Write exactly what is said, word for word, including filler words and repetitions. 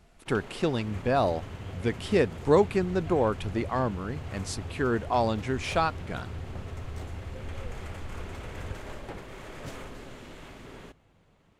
After killing Bell, the Kid broke in the door to the armory and secured Ollinger's shotgun.